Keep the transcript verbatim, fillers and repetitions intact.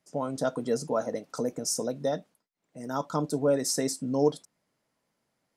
pointer, I could just go ahead and click and select that, and I'll come to where it says node